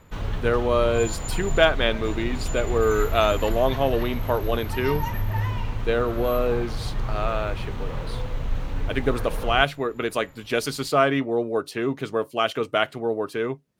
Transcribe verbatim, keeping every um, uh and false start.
There was two Batman movies that were uh, The Long Halloween Part one and two. There was, uh, shit, what else? I think there was The Flash, where, but it's like the Justice Society World War Two, because where Flash goes back to World War Two.